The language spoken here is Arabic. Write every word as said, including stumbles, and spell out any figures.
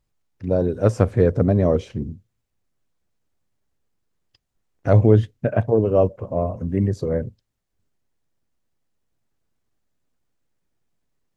لا للأسف هي تمانية وعشرين. أول أول غلطة. اه اديني سؤال.